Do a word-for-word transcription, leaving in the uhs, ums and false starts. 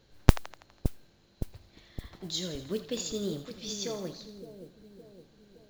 джой будь посильнее будь веселой